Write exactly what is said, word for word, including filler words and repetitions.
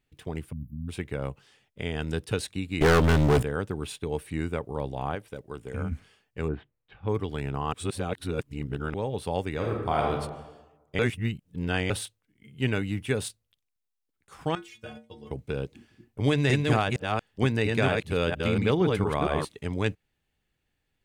twenty-five years ago. And the Tuskegee Airmen were there. There were still a few that were alive that were there. Mm. It was totally an honor. This out the as well as all the other pilots. And you, nice, you know, you just crunch that a little bit. And when they got when they got uh, demilitarized and went